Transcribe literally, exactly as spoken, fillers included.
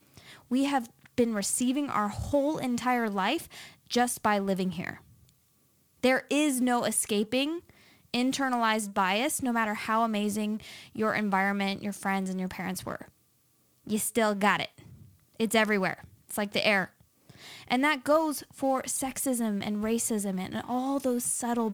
We have been receiving our whole entire life just by living here. There is no escaping internalized bias, no matter how amazing your environment, your friends, and your parents were. You still got it. It's everywhere. It's like the air. And that goes for sexism and racism and all those subtle